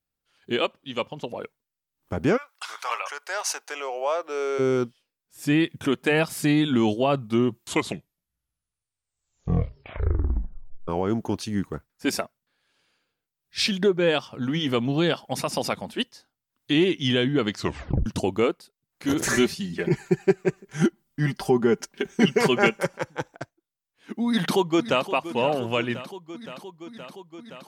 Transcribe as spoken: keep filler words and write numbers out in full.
Et hop, il va prendre son royaume. Pas bien. Voilà. Clotaire, c'était le roi de... C'est Clotaire, c'est le roi de Soissons. Un royaume contigu, quoi. C'est ça. Childebert, lui, il va mourir en cinq cent cinquante-huit, et il a eu avec son Ultrogoth que deux filles. Ultrogoth. Ultrogoth. Ou Ultrogotha, parfois, on va les...